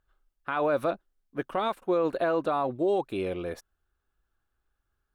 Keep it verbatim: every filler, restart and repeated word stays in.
However, the Craftworld Eldar War Gear list